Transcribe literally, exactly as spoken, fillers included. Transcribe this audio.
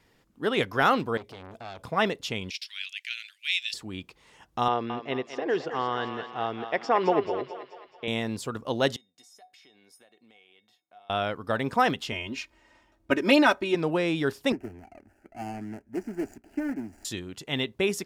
really a groundbreaking uh, climate change trial that got underway this week. Um, and it centers on um, ExxonMobil and sort of alleged deceptions that it made uh, regarding climate change. But it may not be in the way you're thinking of. Um, this is a securities suit, and it basically